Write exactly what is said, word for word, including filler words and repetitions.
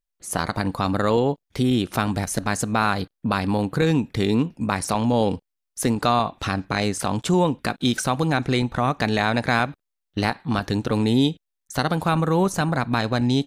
สารพันความรู้ที่ฟังแบบสบายๆบ่ายโมงครึ่งถึงบ่ายสองโมงซึ่งก็ผ่านไปสองช่วงกับอีกสองผลงานเพลงเพราะกันแล้วนะครับและมาถึงตรงนี้สารพันความรู้สำหรับบ่ายวันนี้